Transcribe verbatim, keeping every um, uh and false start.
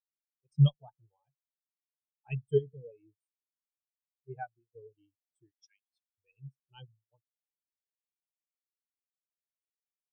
it's not black and white. I do believe we have the ability to change human beings, and I want